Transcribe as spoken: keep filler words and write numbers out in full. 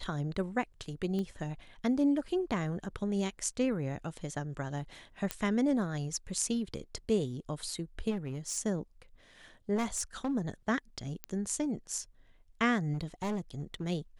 time directly beneath her, and in looking down upon the exterior of his umbrella, her feminine eyes perceived it to be of superior silk, less common at that date than since, and of elegant make.